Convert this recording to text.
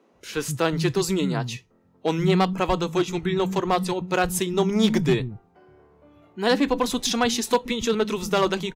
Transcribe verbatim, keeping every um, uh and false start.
Przestańcie to zmieniać. On nie ma prawa dowodzić mobilną formacją operacyjną nigdy. Najlepiej po prostu trzymaj się sto pięćdziesiąt metrów z dala od jakiej